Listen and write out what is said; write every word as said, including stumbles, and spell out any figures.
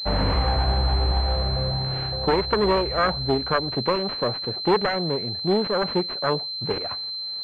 God eftermiddag og velkommen til dagens første deadline med en nyhedsoversigt og vejr.